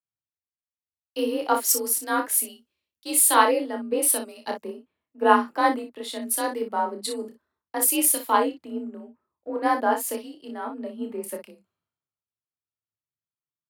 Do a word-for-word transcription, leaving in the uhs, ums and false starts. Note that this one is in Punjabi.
ਇਹ ਅਫ਼ਸੋਸਨਾਕ ਸੀ ਕਿ ਸਾਰੇ ਲੰਬੇ ਸਮੇਂ ਅਤੇ ਗ੍ਰਾਹਕਾਂ ਦੀ ਪ੍ਰਸ਼ੰਸਾ ਦੇ ਬਾਵਜੂਦ ਅਸੀਂ ਸਫ਼ਾਈ ਟੀਮ ਨੂੰ ਉਨ੍ਹਾਂ ਦਾ ਸਹੀ ਇਨਾਮ ਨਹੀਂ ਦੇ ਸਕੇ।